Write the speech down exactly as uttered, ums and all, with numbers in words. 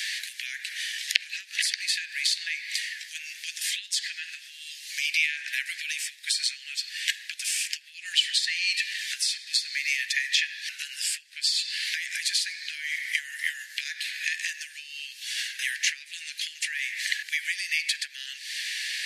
Traveling the country, we really need to demand